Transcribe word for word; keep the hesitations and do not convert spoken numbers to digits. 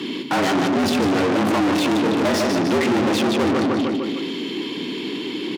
Agence nationale d'information de presse et de documentation sur les